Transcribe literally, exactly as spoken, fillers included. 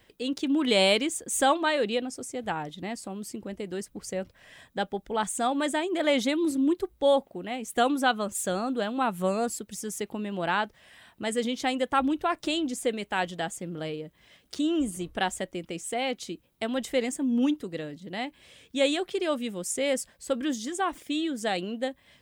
em que mulheres são maioria na sociedade, né? Somos cinquenta e dois por cento da população, mas ainda elegemos muito pouco, né? Estamos avançando, é um avanço, precisa ser comemorado, mas a gente ainda está muito aquém de ser metade da Assembleia. quinze para setenta e sete é uma diferença muito grande, né? E aí eu queria ouvir vocês sobre os desafios ainda